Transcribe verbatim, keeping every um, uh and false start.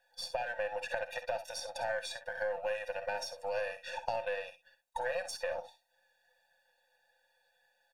Spider-Man, which kind of kicked off this entire superhero wave in a massive way on a grand scale.